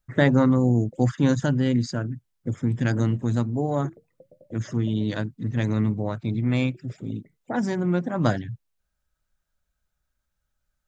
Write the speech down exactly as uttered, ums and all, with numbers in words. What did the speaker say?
pegando confiança dele, sabe? Eu fui entregando coisa boa, eu fui a- entregando um bom atendimento, fui fazendo o meu trabalho.